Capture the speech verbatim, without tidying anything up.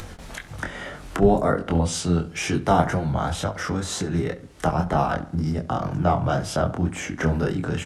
波尔多斯是大仲马小说系列达达尼昂浪漫三部曲中的一个